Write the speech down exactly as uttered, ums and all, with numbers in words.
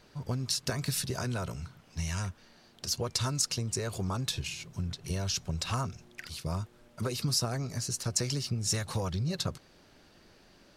Und danke für die Einladung. Naja, das Wort Tanz klingt sehr romantisch und eher spontan, nicht wahr? Aber ich muss sagen, es ist tatsächlich ein sehr koordinierter.